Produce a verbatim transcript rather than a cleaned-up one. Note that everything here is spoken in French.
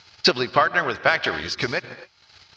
Simply partner with factories committed.